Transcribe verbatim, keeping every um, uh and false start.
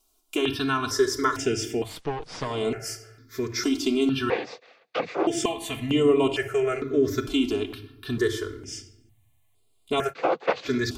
Gait analysis matters for sports science, for treating injuries, and for all sorts of neurological and orthopaedic conditions. Now, the question this